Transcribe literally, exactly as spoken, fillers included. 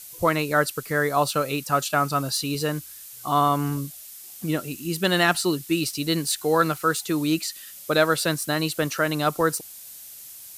point eight yards per carry, also eight touchdowns on the season. Um, you know, he's been an absolute beast. He didn't score in the first two weeks, but ever since then, he's been trending upwards.